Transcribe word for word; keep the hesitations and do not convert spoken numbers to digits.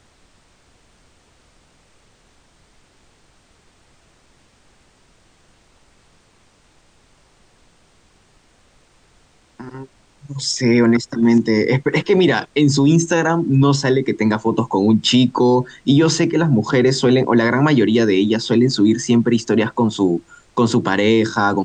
Ah, no sé, honestamente. Es, es que mira, en su Instagram no sale que tenga fotos con un chico y yo sé que las mujeres suelen, o la gran mayoría de ellas suelen subir siempre historias con su, con su pareja,